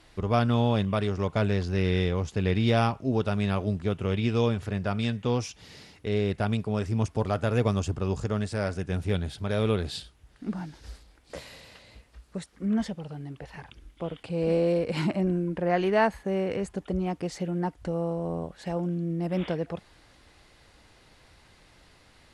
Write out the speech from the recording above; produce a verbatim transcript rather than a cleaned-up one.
urbano, en varios locales de hostelería. Hubo también algún que otro herido, enfrentamientos, eh, también, como decimos, por la tarde cuando se produjeron esas detenciones. María Dolores. Bueno, pues no sé por dónde empezar, porque en realidad eh, esto tenía que ser un acto, o sea, un evento deportivo